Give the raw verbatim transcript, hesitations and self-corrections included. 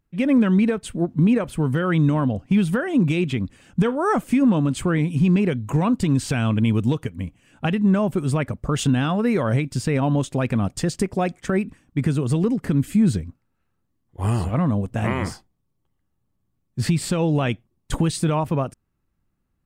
Beginning their meetups were, meetups were very normal. He was very engaging. There were a few moments where he, he made a grunting sound and he would look at me. I didn't know if it was like a personality or I hate to say almost like an autistic-like trait because it was a little confusing. Wow. So I don't know what that mm. is. Is he so like twisted off about